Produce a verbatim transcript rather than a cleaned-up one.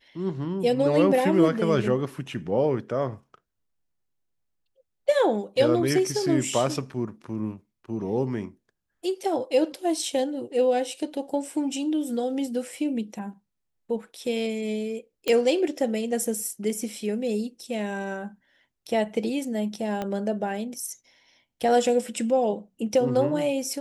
Uhum. Eu não Não é o filme lembrava lá que ela dele. joga futebol e tal? Não, Que eu ela não meio sei que se eu não. se passa che- por, por, por homem. Então, eu tô achando, eu acho que eu tô confundindo os nomes do filme, tá? Porque eu lembro também dessas, desse filme aí que a, que a atriz, né, que é a Amanda Bynes, que ela joga futebol. Então não é Uhum. esse